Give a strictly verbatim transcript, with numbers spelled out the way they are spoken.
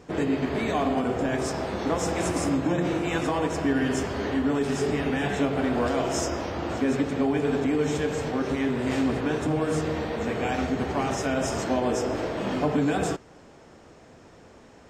They need to be automotive techs. It also gets them some good hands-on experience you really just can't match up anywhere else. You guys get to go into the dealerships, work hand in hand with mentors as they guide them through the process, as well as helping them